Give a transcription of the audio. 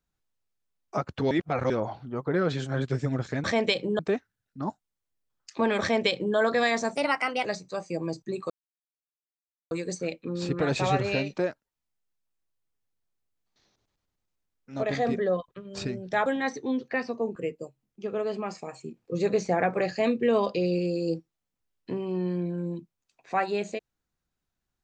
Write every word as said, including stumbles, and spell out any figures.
Actuó para rollo, yo creo, si es una situación urgente. Urgente, no. ¿No? Bueno, urgente, no lo que vayas a hacer va a cambiar la situación, me explico. Yo qué sé. Sí, pero si es urgente... De... No por ejemplo, sí. Te voy a poner un caso concreto. Yo creo que es más fácil. Pues yo qué sé, ahora, por ejemplo, eh, mmm, fallece